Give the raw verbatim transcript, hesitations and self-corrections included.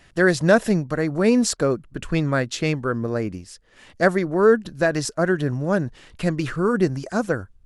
There is nothing but a wainscot between my chamber and milady's. Every word that is uttered in one can be heard in the other.